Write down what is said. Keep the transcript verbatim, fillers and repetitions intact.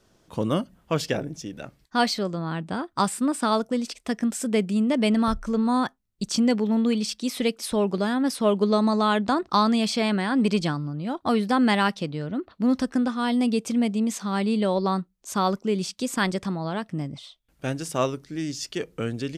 konu. Hoş geldin Çiğdem. Hoş buldum Arda. Aslında sağlıklı ilişki takıntısı dediğinde benim aklıma içinde bulunduğu ilişkiyi sürekli sorgulayan ve sorgulamalardan anı yaşayamayan biri canlanıyor. O yüzden merak ediyorum. Bunu takıntı haline getirmediğimiz haliyle olan sağlıklı ilişki sence tam olarak nedir? Bence sağlıklı ilişki öncelikle